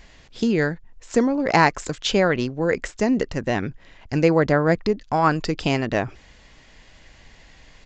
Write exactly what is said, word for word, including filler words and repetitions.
Here, similar acts of charity were extended to them, and they were directed on to Canada.